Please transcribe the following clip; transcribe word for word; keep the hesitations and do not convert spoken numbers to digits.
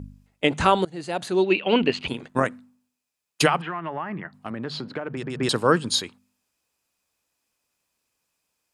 And Tomlin has absolutely owned this team. Right. Jobs are on the line here. I mean, this has got to be a piece of urgency.